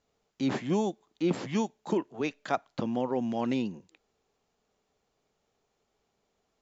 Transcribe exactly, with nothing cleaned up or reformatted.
If you if you could wake up tomorrow morning